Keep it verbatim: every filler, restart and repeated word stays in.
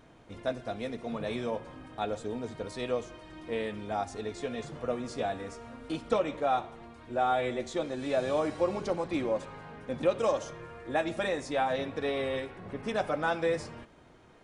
Instantes también de cómo le ha ido a los segundos y terceros en las elecciones provinciales. Histórica la elección del día de hoy por muchos motivos. Entre otros, la diferencia entre Cristina Fernández